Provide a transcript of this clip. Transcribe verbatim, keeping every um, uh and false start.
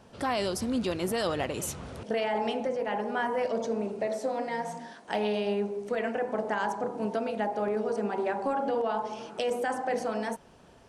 de doce millones de dólares. Realmente llegaron más de ocho mil personas, eh, fueron reportadas por punto migratorio José María Córdoba. Estas personas